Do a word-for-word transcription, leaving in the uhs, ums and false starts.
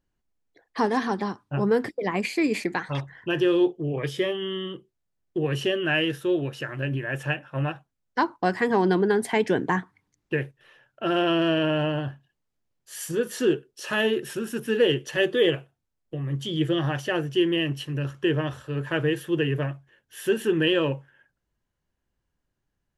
好的，好的，我啊们可以来试一试吧。好，那就我先我先来说我想的，你来猜好吗？好，我看看我能不能猜准吧。对，呃，十次猜十次之内猜对了，我们记一分哈。下次见面请的对方喝咖啡，输的一方。十次没有